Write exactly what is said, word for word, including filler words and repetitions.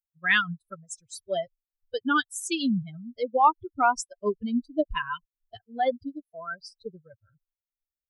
around for Mister Split, but not seeing him, they walked across the opening to the path that led through the forest to the river.